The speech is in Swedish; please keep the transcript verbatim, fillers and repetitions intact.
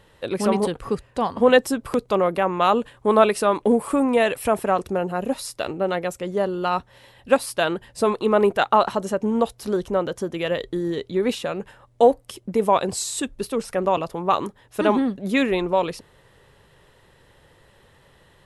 Liksom, hon är typ sjutton. Hon är typ sjutton år gammal. Hon har liksom, hon sjunger framförallt med den här rösten. Den här ganska gälla rösten som man inte hade sett något liknande tidigare i Eurovision. Och det var en superstor skandal att hon vann. För mm-hmm. de, juryn var liksom